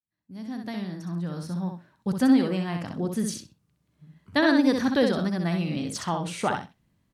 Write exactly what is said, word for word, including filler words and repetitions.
你在看单元长久的时候，我真的有恋爱感，我自己。当然，那个他对手那个男演员也超帅，